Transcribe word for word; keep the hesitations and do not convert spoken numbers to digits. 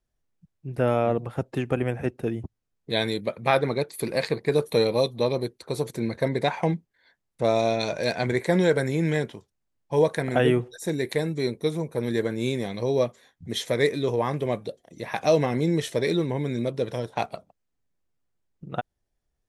ده ما خدتش بالي من الحتة دي. يعني ب- بعد ما جت في الاخر كده الطيارات ضربت قصفت المكان بتاعهم، فامريكان ويابانيين ماتوا. هو كان من ضمن ايوه. الناس اللي كان بينقذهم كانوا اليابانيين. يعني هو مش فارق له، هو عنده مبدأ يحققه مع مين، مش فارق له، المهم ان المبدأ بتاعه يتحقق.